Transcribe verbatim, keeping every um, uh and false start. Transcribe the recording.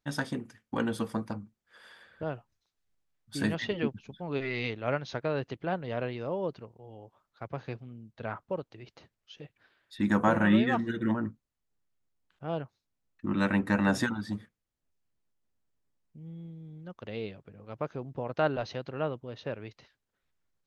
esa gente. Bueno, esos fantasmas. Claro. No Y sé. no sé, yo supongo que lo habrán sacado de este plano y habrán ido a otro, o capaz que es un transporte, ¿viste? No sé. Sí, capaz Pero por lo demás, reviven de otro humano. claro. Tipo la Y reencarnación, así. mm, no creo, pero capaz que un portal hacia otro lado puede ser, ¿viste?